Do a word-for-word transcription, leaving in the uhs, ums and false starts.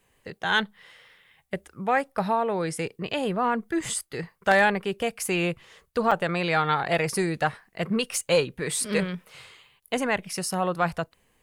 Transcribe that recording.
keskitytään. Että vaikka haluisi, niin ei vaan pysty. Tai ainakin keksii tuhat ja miljoonaa eri syytä, että miksi ei pysty. Mm. Esimerkiksi jos sä haluat vaihtaa